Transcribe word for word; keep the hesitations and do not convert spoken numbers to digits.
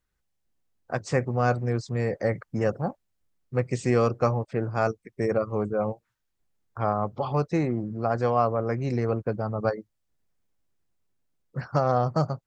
अक्षय कुमार ने उसमें एक्ट किया था। मैं किसी और का हूँ फिलहाल कि तेरा हो जाऊं। हाँ, बहुत ही लाजवाब, अलग ही लेवल का गाना भाई। हाँ।